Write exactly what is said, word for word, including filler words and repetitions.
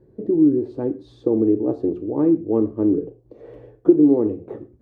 to recite so many blessings. Why one hundred? Good morning.